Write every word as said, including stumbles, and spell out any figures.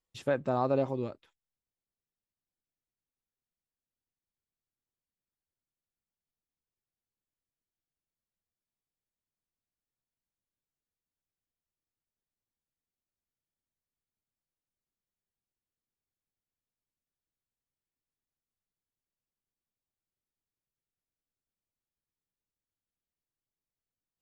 الشفاء بتاع العضله ياخد وقته.